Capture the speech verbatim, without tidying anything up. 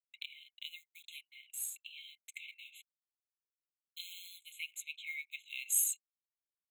and inner worldedness and kind of all the things we carry with us